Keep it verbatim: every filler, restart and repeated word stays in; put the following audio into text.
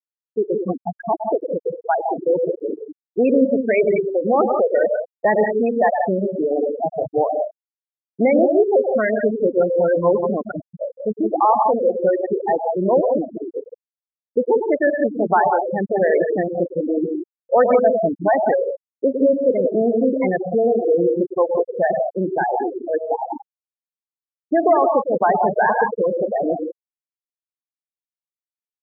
to become accustomed to this life of liberty, leading to craving for more sugar that achieve that same feeling of reward. Many people turn to sugar for emotional comfort, which is often referred to as emotional sugar. Because sugar can provide a temporary sense of relief or give us some pleasure, this makes it an easy and appealing way to cope with stress, anxiety, or sadness. Sugar also provides a rapid source of energy.